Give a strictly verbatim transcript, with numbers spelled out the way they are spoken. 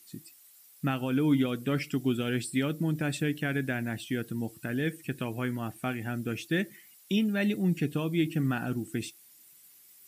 مقاله و یادداشت و گزارش زیاد منتشر کرده در نشریات مختلف، کتاب‌های موفقی هم داشته. این ولی اون کتابیه که معروفش